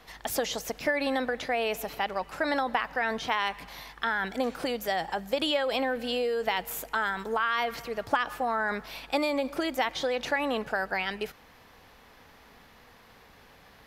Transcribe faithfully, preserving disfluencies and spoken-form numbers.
a social security number trace, a federal criminal background check. Um, it includes a, a video interview that's um, live through the platform, and it includes actually a training program before